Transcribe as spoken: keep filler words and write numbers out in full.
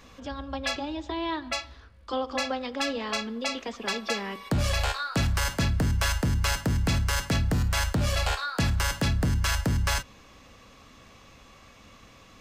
Jangan banyak gaya sayang. Kalau kamu banyak gaya, mending di kasur aja.